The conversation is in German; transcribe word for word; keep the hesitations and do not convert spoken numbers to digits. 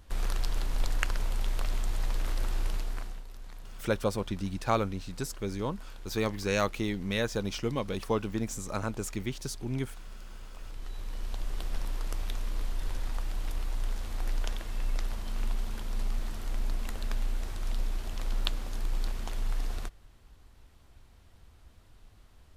Vielleicht war es auch die digitale und nicht die Disk-Version. Deswegen habe ich gesagt, ja okay, mehr ist ja nicht schlimm, aber ich wollte wenigstens anhand des Gewichtes ungefähr...